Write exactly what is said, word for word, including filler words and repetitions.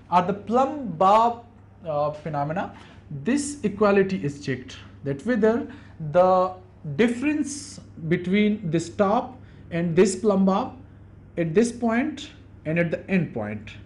are the Plumb-Bob uh, phenomena. This equality is checked, that whether the difference between this top and this Plumb-Bob at this point and at the end point